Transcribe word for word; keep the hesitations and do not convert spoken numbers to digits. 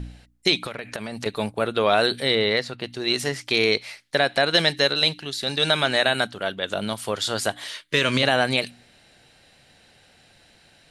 Sí, correctamente, concuerdo al eh, eso que tú dices, que tratar de meter la inclusión de una manera natural, ¿verdad? No forzosa. Pero mira, Daniel,